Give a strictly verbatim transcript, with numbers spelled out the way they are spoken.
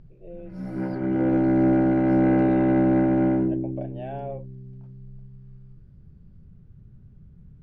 es, es acompañado.